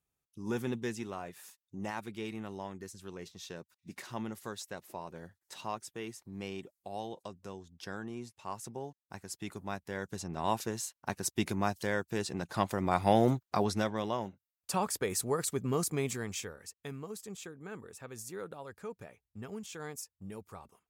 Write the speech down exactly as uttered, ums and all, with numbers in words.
living a busy life, navigating a long-distance relationship, becoming a first-step father, Talkspace made all of those journeys possible. I could speak with my therapist in the office. I could speak with my therapist in the comfort of my home. I was never alone. Talkspace works with most major insurers, and most insured members have a zero dollar copay. No insurance, no problem.